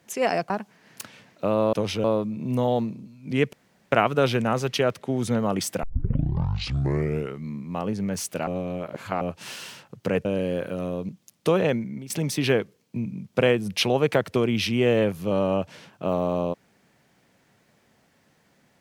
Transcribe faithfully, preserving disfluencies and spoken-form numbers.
Uh, to, že, no, je pravda, že na začiatku sme mali strach. Mali sme strach pre uh, to je, myslím si, že pre človeka, ktorý žije v uh,